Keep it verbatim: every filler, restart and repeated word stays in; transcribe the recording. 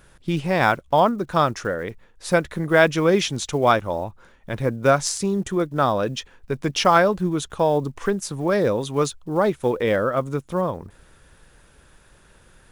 He had, on the contrary, sent congratulations to Whitehall, and had thus seemed to acknowledge that the child who was called Prince of Wales was rightful heir of the throne.